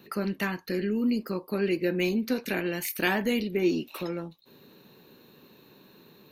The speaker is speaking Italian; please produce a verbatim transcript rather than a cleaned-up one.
Il contatto è l'unico collegamento tra la strada e il veicolo.